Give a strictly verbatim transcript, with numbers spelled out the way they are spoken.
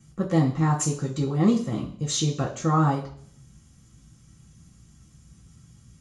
But then Patsy could do anything if she but tried.